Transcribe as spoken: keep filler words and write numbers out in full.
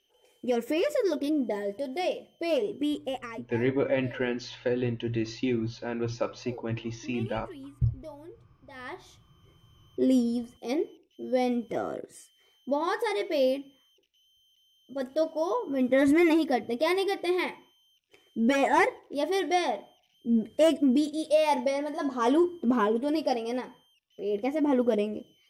Your face is looking dull today. Pale. P A I L. The river entrance fell into disuse and was subsequently sealed up. Many trees don't dash leaves in winters. बहुत सारे पेड़ पत्तों को winters में नहीं करते. क्या नहीं करते हैं? बेयर या फिर बेर. एक बी ई एयर बेयर मतलब भालू. भालू तो नहीं करेंगे ना. पेड़ कैसे भालू करेंगे?